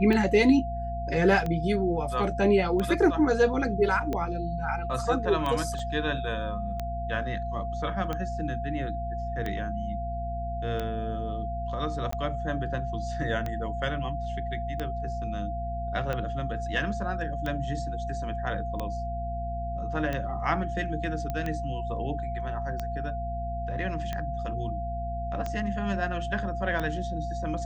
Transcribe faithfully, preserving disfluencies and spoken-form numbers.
منها تاني آه لا بيجيبوا افكار بالظبط تانية، وده والفكره الصح. هم زي ما بقول لك بيلعبوا على ال- على اصل الاخراج انت لو ما والقصه. عملتش كده ال- يعني بصراحه بحس ان الدنيا بتتحرق يعني. آه خلاص الافكار فاهم بتنفذ يعني لو فعلا ما عملتش فكره جديده بتحس ان اغلب الافلام بقت يعني مثلا عندك افلام جيسون ستاثام اتحرقت خلاص. طالع عامل فيلم كده صدقني اسمه ذا ووكينج مان او حاجه زي كده، تقريبا مفيش حد دخله له خلاص يعني فاهم. انا مش داخل اتفرج على جيسون ستاثام مثلا